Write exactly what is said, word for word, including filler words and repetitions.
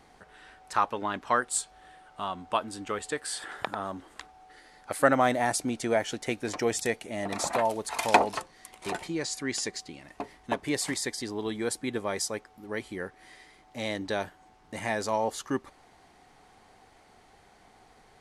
top of the line parts, um, buttons and joysticks. Um, a friend of mine asked me to actually take this joystick and install what's called a P S three sixty in it. And a P S three sixty is a little U S B device like right here, and uh, it has all screw